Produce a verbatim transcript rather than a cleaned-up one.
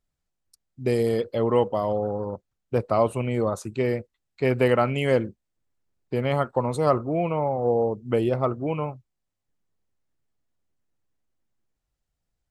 de Europa o de Estados Unidos, así que, que es de gran nivel. ¿Tienes, conoces alguno o veías alguno?